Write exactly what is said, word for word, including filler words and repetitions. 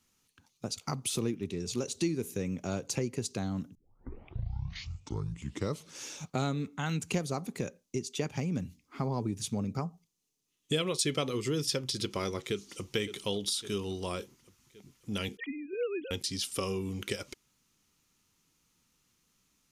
Let's absolutely do this. Let's do the thing. Uh, take us down. Thank you, Kev. Um, and Kev's advocate, it's Jeb Heyman. How are we this morning, pal? Yeah, I'm not too bad. I was really tempted to buy like a, a big old school, like nineties phone, get a